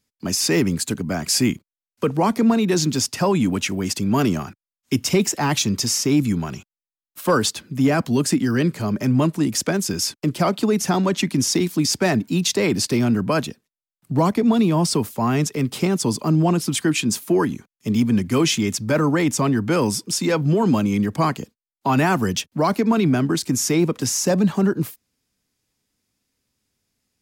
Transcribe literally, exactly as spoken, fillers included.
My savings took a back seat. But Rocket Money doesn't just tell you what you're wasting money on. It takes action to save you money. First, the app looks at your income and monthly expenses and calculates how much you can safely spend each day to stay under budget. Rocket Money also finds and cancels unwanted subscriptions for you and even negotiates better rates on your bills so you have more money in your pocket. On average, Rocket Money members can save up to seven hundred